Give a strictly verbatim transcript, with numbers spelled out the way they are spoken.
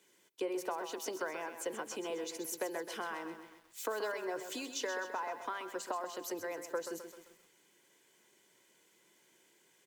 getting scholarships and grants, and how teenagers can spend their time furthering their future by applying for scholarships and grants versus